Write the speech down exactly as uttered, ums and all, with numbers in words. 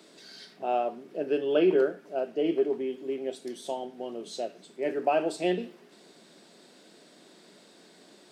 Um, and then later, uh, David will be leading us through Psalm one oh seven. So if you have your Bibles handy,